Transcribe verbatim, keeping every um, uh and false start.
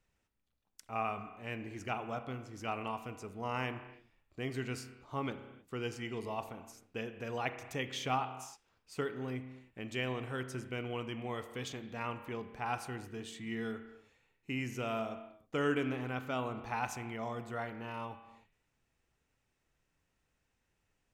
Um, and he's got weapons. He's got an offensive line. Things are just humming for this Eagles offense. They, they like to take shots, certainly, and Jalen Hurts has been one of the more efficient downfield passers this year. He's uh, third in the N F L in passing yards right now.